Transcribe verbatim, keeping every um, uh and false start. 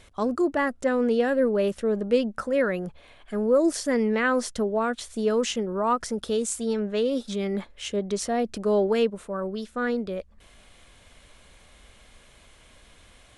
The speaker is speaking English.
I'll go back down the other way through the big clearing, and we'll send Mouse to watch the ocean rocks in case the invasion should decide to go away before we find it.